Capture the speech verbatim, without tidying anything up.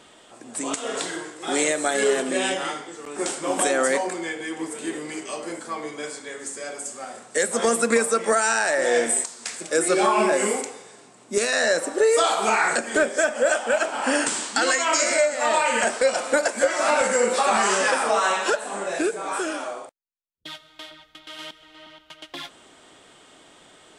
We in Miami. Because nobody told me that they was giving me up and coming legendary status tonight. It's supposed to be a surprise. It's a surprise. Yes, please. Stop lying. I'm like, yeah. You're not a good liar. That's lying.